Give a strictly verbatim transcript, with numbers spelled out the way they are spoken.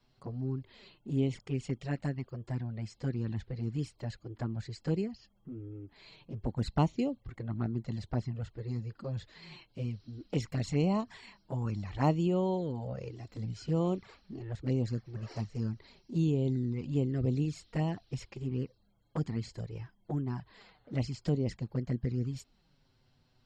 común, y es que se trata de contar una historia. Los periodistas contamos historias mmm, en poco espacio, porque normalmente el espacio en los periódicos eh, escasea, o en la radio, o en la televisión, en los medios de comunicación, y el, y el novelista escribe otra historia, una las historias que cuenta el periodista